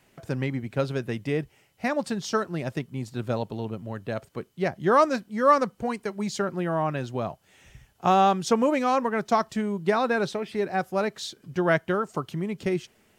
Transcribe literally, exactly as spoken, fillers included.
and maybe because of it they did. Hamilton certainly, I think, needs to develop a little bit more depth. But yeah, you're on the you're on the point that we certainly are on as well. Um, so moving on, we're going to talk to Gallaudet Associate Athletics Director for Communication